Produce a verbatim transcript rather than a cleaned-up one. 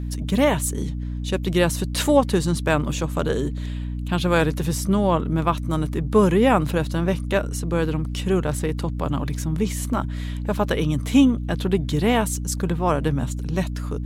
gräs i. Köpte gräs för tvåtusen spänn och tjoffade i. Kanske var jag lite för snål med vattnandet i början, för efter en vecka så började de krulla sig i topparna och liksom vissna. Jag fattar ingenting. Jag trodde gräs skulle vara det mest lättskötta.